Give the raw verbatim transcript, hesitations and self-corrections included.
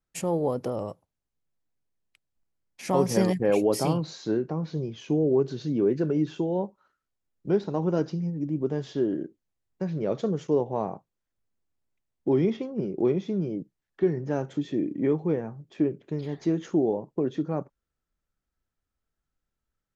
说我的双 OK 性恋 OK，属我当性。时当时你说，我只是以为这么一说，没有想到会到今天这个地步。但是但是你要这么说的话，我允许你，我允许你跟人家出去约会啊，去跟人家接触哦，或者去 club。